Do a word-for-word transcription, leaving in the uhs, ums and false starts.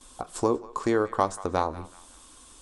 that float clear across the valley.